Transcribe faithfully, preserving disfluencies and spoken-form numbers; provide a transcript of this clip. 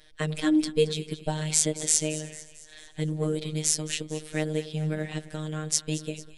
"I'm come to bid you goodbye," said the sailor, and would in his sociable friendly humor have gone on speaking,